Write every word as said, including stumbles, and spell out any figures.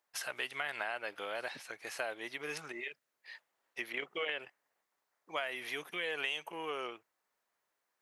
Saber de mais nada agora, só quer saber de brasileiro. E viu que o, el... Uai, viu que o elenco